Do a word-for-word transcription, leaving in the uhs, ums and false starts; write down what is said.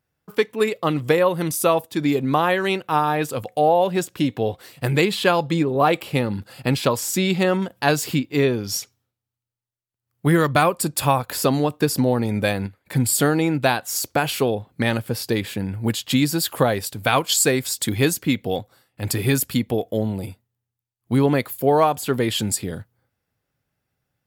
perfectly unveil himself to the admiring eyes of all his people, and they shall be like him, and shall see him as he is. We are about to talk somewhat this morning, then, concerning that special manifestation which Jesus Christ vouchsafes to his people and to his people only. We will make four observations here.